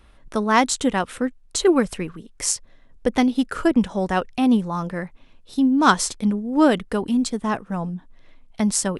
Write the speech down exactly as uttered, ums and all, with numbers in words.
The lad stood out for two or three weeks, but then he couldn't hold out any longer. He must and would go into that room. And so